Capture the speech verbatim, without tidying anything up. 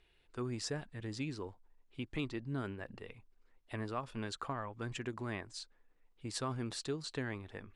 Though he sat at his easel, he painted none that day, and as often as Carl ventured a glance, he saw him still staring at him.